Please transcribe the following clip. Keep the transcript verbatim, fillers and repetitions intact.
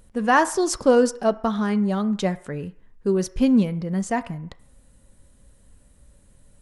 The vassals closed up behind young Geoffrey, who was pinioned in a second.